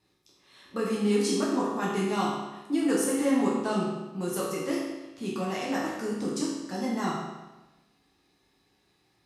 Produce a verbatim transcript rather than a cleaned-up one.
Bởi vì nếu chỉ mất một khoản tiền nhỏ nhưng được xây thêm một tầng, mở rộng diện tích thì có lẽ là bất cứ tổ chức cá nhân nào